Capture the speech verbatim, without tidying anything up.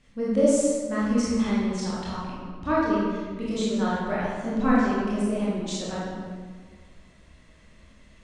With this, Matthew's companion stopped talking, partly because she was out of breath, and partly because they had reached the button.